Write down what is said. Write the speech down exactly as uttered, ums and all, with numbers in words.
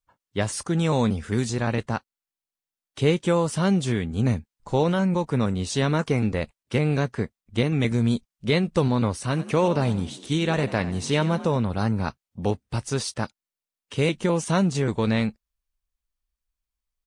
靖国王に封じられた。慶享さんじゅうにねん、江南国の西山県で、元岳、元恵、元友の三兄弟に率いられた西山党の乱が勃発した。慶享さんじゅうごねん、